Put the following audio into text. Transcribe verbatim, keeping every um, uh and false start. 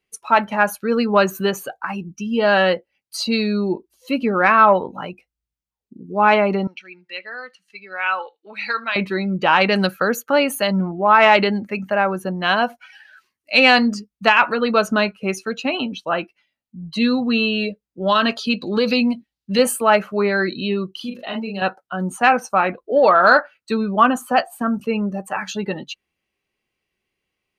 podcast really was this idea to figure out like why I didn't dream bigger, to figure out where my dream died in the first place and why I didn't think that I was enough. And that really was my case for change. Like, do we want to keep living this life where you keep ending up unsatisfied, or do we want to set something that's actually going to change?